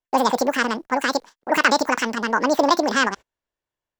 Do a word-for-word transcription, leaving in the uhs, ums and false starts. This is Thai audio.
โดยส่วนใหญ่คือทิปลูกค้าเท่านั้นเพราะลูกค้าทิปลูกค้าต่างประเทศทิปคนละพันพันพันบอกมันมีคืนนึงได้ทิปหมื่นห้าบอก